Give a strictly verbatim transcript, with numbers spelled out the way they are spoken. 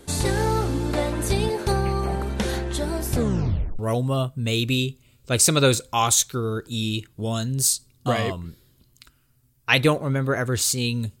Roma, maybe. Like some of those Oscar-y ones. Right. Um, I don't remember ever seeing